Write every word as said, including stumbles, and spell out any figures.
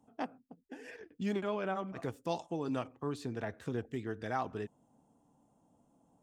You know, and I'm like a thoughtful enough person that I could have figured that out, but it